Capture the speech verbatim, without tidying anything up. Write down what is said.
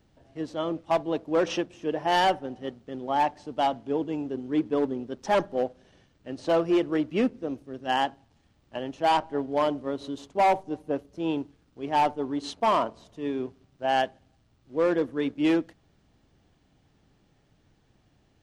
his own public worship should have, and had been lax about building and rebuilding the temple. And so he had rebuked them for that. And in chapter one, verses twelve to fifteen, we have the response to that word of rebuke.